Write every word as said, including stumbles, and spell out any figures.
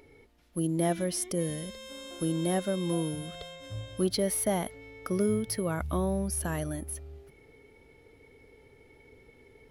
We never stood, we never moved, we just sat glued to our own silence.